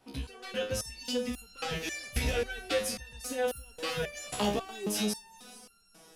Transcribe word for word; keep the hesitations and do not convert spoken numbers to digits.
Aber eins hast